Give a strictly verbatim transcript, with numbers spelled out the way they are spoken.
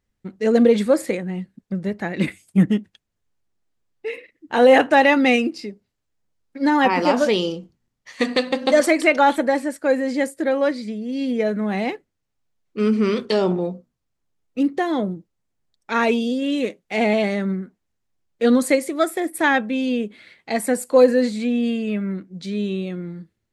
Eu lembrei de você, né? O detalhe. Aleatoriamente. Não, é Ai, porque lá vo- vem. eu sei que você gosta dessas coisas de astrologia, não é? Uhum, amo. Então, aí, é, eu não sei se você sabe essas coisas de, de